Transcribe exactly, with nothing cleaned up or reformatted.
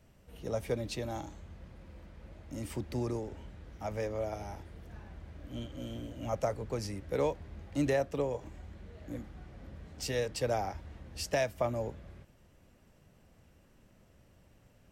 che la Fiorentina in futuro aveva un, un, un attacco così, però in dietro c'era Stefano,